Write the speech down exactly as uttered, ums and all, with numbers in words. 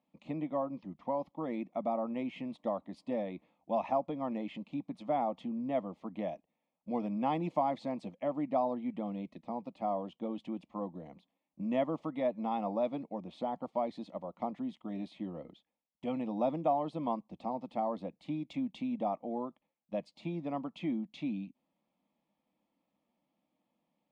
kindergarten through twelfth grade about our nation's darkest day, while helping our nation keep its vow to never forget. More than ninety-five cents of every dollar you donate to Tunnel to Towers goes to its programs. Never forget nine eleven or the sacrifices of our country's greatest heroes. Donate eleven dollars a month to Tunnel to Towers at T two T dot org. That's T, the number two, T.